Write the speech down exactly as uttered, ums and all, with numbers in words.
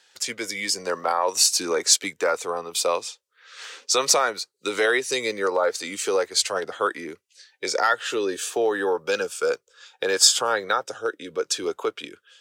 too busy using their mouths to like speak death around themselves. Sometimes the very thing in your life that you feel like is trying to hurt you is actually for your benefit, and it's trying not to hurt you, but to equip you.